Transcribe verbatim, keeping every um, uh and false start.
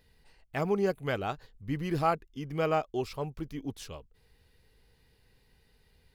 এমনই এক মেলা বিবির হাট, ঈদ মেলা ও সম্প্রীতি উৎসব।